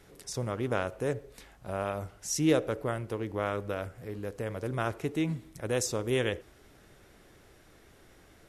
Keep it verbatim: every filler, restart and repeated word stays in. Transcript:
sono arrivate, uh, sia per quanto riguarda il tema del marketing. Adesso avere